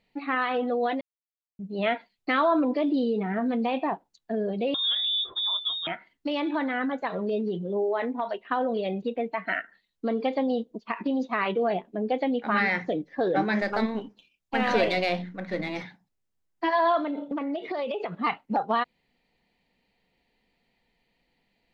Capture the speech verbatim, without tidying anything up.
ชายล้วนอย่างเงี้ยน้าว่ามันก็ดีนะมันได้แบบเออได้ไม่งั้นพอน้ามาจากโรงเรียนหญิงล้วนพอไปเข้าโรงเรียนที่เป็นสหมันก็จะมีชะที่มีชายด้วยอ่ะมันก็จะมีความทำไมอ่ะเขินเขิแล้นวมันจะต้องบางทีมัใช่นเขินยังไงมันเขินยังไงเออมันมันไม่เคยได้สัมผัสแบบว่า